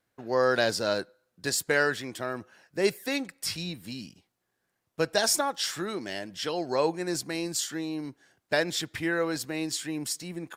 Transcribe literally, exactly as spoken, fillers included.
word as a disparaging term. They think T V, but that's not true, man. Joe Rogan is mainstream. Ben Shapiro is mainstream. Stephen